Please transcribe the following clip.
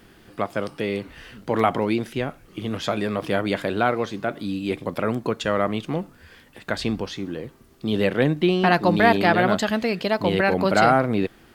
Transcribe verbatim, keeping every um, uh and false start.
Desplazarte por la provincia y no salir, no hacía viajes largos y tal, y encontrar un coche ahora mismo es casi imposible, ¿eh? Ni de renting, para comprar, ni que habrá nada, mucha gente que quiera comprar, ni de comprar coche. Ni de